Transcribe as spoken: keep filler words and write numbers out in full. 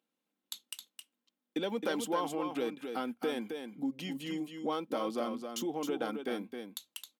eleven times one hundred ten go give you one thousand two hundred ten.